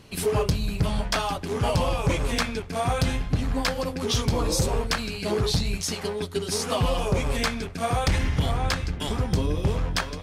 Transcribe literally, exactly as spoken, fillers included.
For the league, I'm about to ball. We came to party. You gon' order what you want, it's on me. O G, take a look at the star. We came to party.